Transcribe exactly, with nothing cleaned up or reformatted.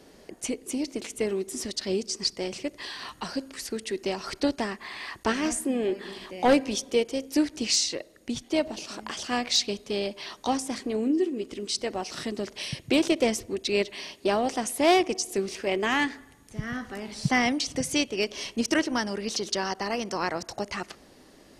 цэгэр дэлгэцээр үзэн сууж байгаа ээж нартай хэлэхэд охид бүсгүүчүүдээ охтуудаа багаас нь гой биетэй те зөв тэгш биетэй болох алхаа гიშгээтэй гоо сайхны өндөр мэдрэмжтэй болгохын тулд бэлээ дайс бүжгээр явуулаасай гэж зөвлөх байна. За баярлалаа. Амжилт хүсье. Тэгээд нэвтрүүлэг маань үргэлжилж байгаа. Дараагийн дугаар удахгүй та